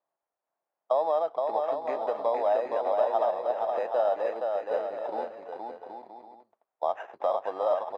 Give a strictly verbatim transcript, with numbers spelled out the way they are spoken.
اه ما انا كنت مبسوط جدا بقى وعادي انا رايح العب ساعتها لعبت الكروت. معرفش تعرف ولا لا.